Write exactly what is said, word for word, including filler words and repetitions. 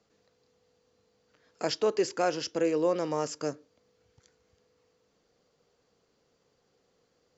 а что ты скажешь про илона маска